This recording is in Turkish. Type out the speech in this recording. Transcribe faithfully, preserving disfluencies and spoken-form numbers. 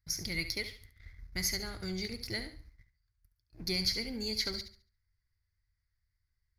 yapması gerekir? Mesela öncelikle gençlerin niye çalış